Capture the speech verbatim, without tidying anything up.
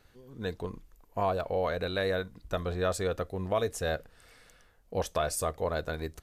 niin kuin A ja O edelleen, ja tämmöisiä asioita, kun valitsee ostaessaan koneita, niin niitä